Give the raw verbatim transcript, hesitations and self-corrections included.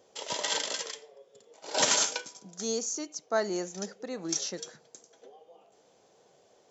десять полезных привычек